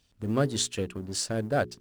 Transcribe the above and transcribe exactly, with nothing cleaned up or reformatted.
The magistrate will decide that.